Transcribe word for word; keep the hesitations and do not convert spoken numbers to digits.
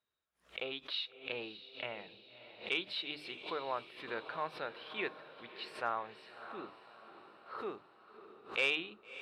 H A N. H is equivalent to the consonant H, which sounds H. H. A